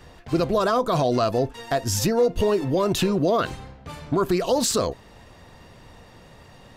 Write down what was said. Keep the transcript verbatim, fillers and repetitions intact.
with a blood alcohol level at zero point one two one. Murphy also